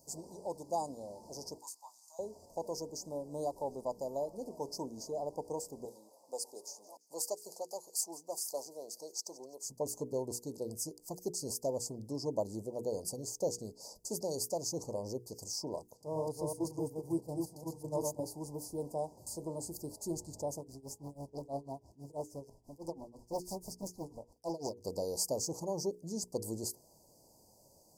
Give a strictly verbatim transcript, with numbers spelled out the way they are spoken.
czyli i oddanie Rzeczypospolitej po to, żebyśmy my jako obywatele nie tylko czuli się, ale po prostu byli bezpieczni. W ostatnich latach służba w Straży Granicznej, szczególnie przy polsko-białoruskiej granicy, faktycznie stała się dużo bardziej wymagająca niż wcześniej, przyznaje starszy chorąży Piotr Szulak. To, to służby w weekend, służby nocne, służby w święta, w szczególności w tych ciężkich czasach, gdzie jest legalna migracja, no wiadomo, no, to jest cały czas na służbę. Ale jak dodaje starszy chorąży, dziś po dwudziestu